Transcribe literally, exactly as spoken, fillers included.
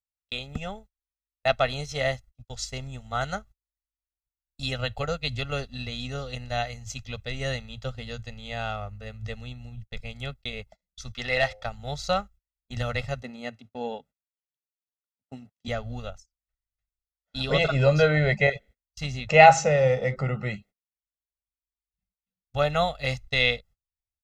pequeño. La apariencia es tipo semi-humana. Y recuerdo que yo lo he leído en la enciclopedia de mitos que yo tenía de, de muy muy pequeño, que su piel era escamosa y la oreja tenía tipo puntiagudas. Y, Oye, ¿y dónde cosa... vive? ¿Qué, sí, sí. ¿Qué hace el curupí? Bueno, este